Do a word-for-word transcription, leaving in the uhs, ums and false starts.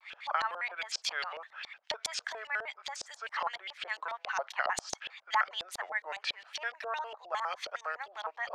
Our is to note, the disclaimer, this is a comedy fangirl podcast. That means that we're going to fangirl, laugh, and learn a little bit